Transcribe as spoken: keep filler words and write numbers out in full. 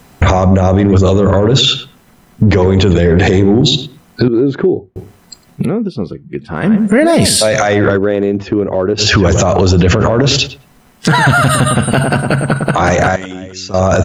hobnobbing with other artists, going to their tables. It, it was cool. No, this sounds like a good time. Very nice. I, I, I ran into an artist who I thought was a different artist. I, I saw